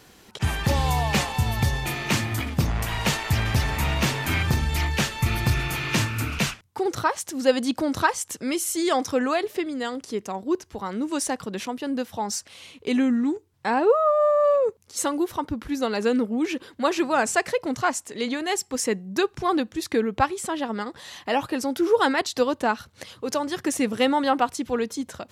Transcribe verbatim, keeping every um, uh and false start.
Contraste, vous avez dit contraste, mais si, entre l'O L féminin qui est en route pour un nouveau sacre de championne de France et le Loup, ah ouh, qui s'engouffre un peu plus dans la zone rouge, moi je vois un sacré contraste. Les Lyonnaises possèdent deux points de plus que le Paris Saint-Germain, alors qu'elles ont toujours un match de retard. Autant dire que c'est vraiment bien parti pour le titre.